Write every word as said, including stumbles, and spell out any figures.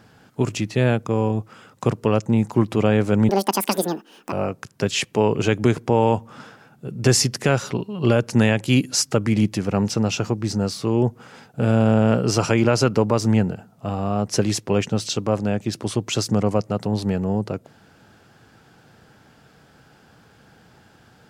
Určitě jako korporátní kultura je velmi důležitá část každý změn. Tak teď po, řekl bych po desítkách let nějaký stability v rámci našeho biznesu e, zahájila se doba změny a celý společnost třeba v nějaký způsob přesměrovat na tom změnu, tak